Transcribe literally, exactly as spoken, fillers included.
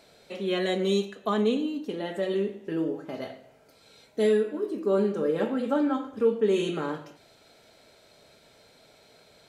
Jelenik a négy levelű lóhere. De ő úgy gondolja, hogy vannak problémák.